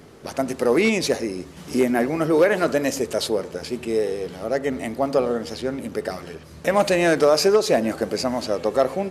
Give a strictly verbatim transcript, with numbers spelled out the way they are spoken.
bastantes provincias y, y en algunos lugares no tenés esta suerte, así que la verdad que en, en cuanto a la organización, impecable. Hemos tenido de todo, hace doce años que empezamos a tocar juntos.